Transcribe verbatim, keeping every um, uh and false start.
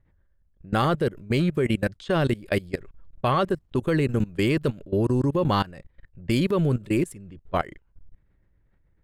நாதர் மெய்வழி நற்சாலை ஐயர் பாதத் துகளெனும் வேதம் ஓருருவமான தெய்வமொன்றே சிந்திப்பாள்.